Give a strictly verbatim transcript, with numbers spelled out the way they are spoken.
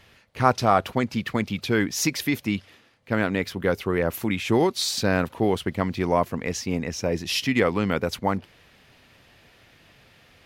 Qatar twenty twenty-two, six fifty. Coming up next, we'll go through our footy shorts. And, of course, we're coming to you live from S E N S A's Studio Lumo. That's one...